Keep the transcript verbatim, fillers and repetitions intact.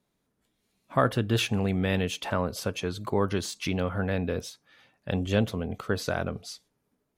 Hart additionally managed talent such as Gorgeous Gino Hernandez and Gentleman Chris Adams.